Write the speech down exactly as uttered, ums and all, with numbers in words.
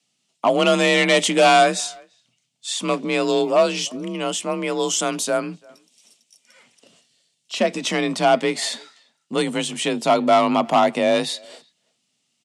I went on the internet, you guys. Smoked me a little, I was just, you know, smoked me a little something, something. Check the trending topics. Looking for some shit to talk about on my podcast.